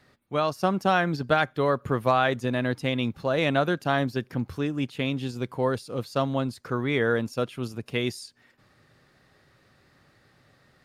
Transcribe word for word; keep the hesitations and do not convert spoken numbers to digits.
Well, sometimes a backdoor provides an entertaining play, and other times it completely changes the course of someone's career, and such was the case